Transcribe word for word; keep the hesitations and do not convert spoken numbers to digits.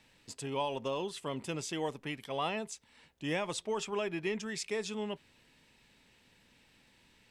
To all of those from Tennessee Orthopedic Alliance. Do you have a sports-related injury scheduled?